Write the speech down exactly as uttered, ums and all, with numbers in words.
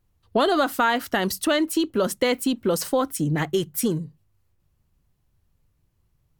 one over five times twenty plus thirty plus forty na eighteen.